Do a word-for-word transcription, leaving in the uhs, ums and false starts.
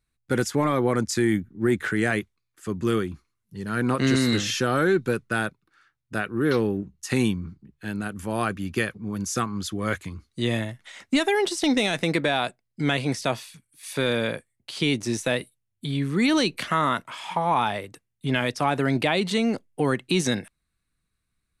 but it's what I wanted to recreate for Bluey, you know, not just mm. the show, but that that real team and that vibe you get when something's working. Yeah. The other interesting thing I think about making stuff for kids is that you really can't hide, you know, it's either engaging or it isn't.